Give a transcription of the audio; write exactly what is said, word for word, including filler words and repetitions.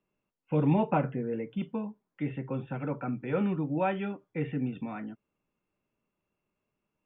Formó parte del equipo que se consagró campeón uruguayo ese mismo año.